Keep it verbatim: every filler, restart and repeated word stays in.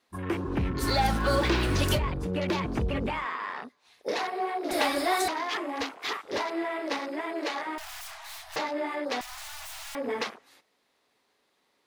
Level, check it out, check it out, check it out. La la la la la la la la la la la la la la.